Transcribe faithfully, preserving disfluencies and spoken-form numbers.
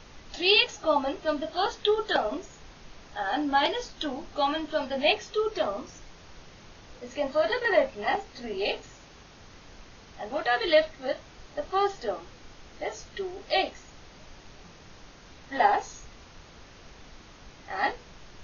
three x common from the first two terms and minus two common from the next two terms, this can further be written as three x. And what are we left with? The first term, that is two x plus, and